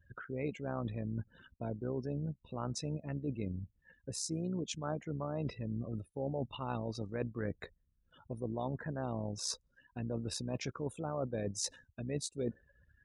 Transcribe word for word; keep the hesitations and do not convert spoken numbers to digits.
create round him, by building, planting, and digging, a scene which might remind him of the formal piles of red brick, of the long canals, and of the symmetrical flower beds amidst which